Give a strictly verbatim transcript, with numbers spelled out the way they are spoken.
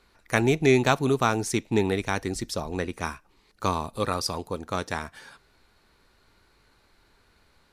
กันนิดนึงครับคุณผู้ฟัง สิบเอ็ดนาฬิกาถึง สิบสองนาฬิกาก็เราสองคนก็จะ